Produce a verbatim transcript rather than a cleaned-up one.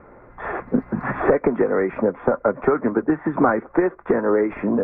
second generation of, of children, but this is my fifth generation